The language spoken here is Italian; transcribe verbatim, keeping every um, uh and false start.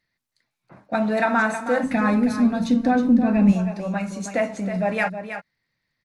Quando era master, Caius non accettò alcun pagamento, ma insistette in svariate